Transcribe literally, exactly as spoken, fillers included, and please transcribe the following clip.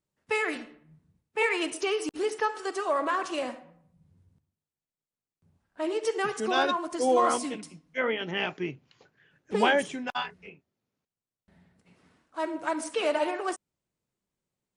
Barry! Barry, it's Daisy. Please come to the door. I'm out here. I need to know what's going on with this lawsuit. I'm going to be very unhappy. And why aren't you knocking? I'm I'm scared. I don't know what's